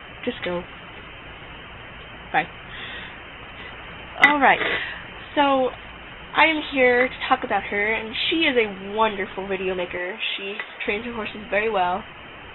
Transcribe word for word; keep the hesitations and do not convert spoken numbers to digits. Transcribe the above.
Just go. Bye. Alright, so I am here to talk about her, and she is a wonderful video maker. She trains her horses very well.